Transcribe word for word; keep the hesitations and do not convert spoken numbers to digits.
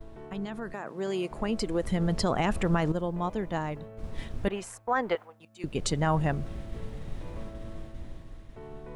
I never got really acquainted with him until after my little mother died, but he's splendid when you do get to know him.